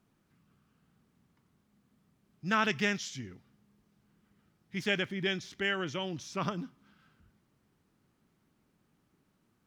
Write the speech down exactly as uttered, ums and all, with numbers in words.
not against you. He said if he didn't spare his own son,